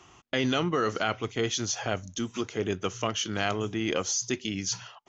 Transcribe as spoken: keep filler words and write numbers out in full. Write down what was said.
A number of applications have duplicated the functionality of stickies